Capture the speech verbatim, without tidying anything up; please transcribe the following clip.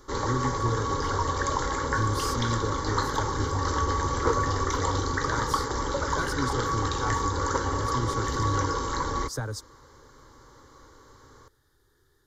really good at the job, you see that you're effective on the quality. That's, that's when you start feeling passionate about it. That's when you start feeling satisfied.